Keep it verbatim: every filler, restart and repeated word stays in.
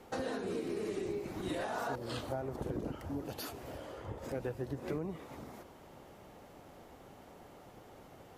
Kalau cerita mudah tuh, ada segitu nih.